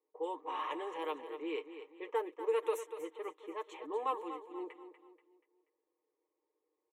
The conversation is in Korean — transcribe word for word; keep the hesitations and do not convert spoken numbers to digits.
그 많은 사람들이 일단 우리가 또 대체로 기사 제목만 보실 뿐인